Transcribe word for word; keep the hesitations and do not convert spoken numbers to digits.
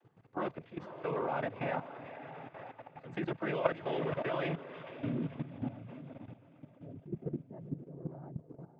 broke a piece of filler rod in half. Since these are pretty large hole we're filling,